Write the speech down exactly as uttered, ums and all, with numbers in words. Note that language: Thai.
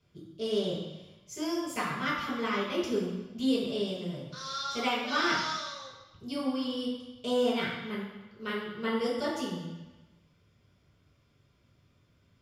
เอ ซึ่งสามารถทำลายได้ถึง ดี เอ็น เอ เลยแสดงว่า ยู วี เอ น่ะมันมันมันลึกก็จริง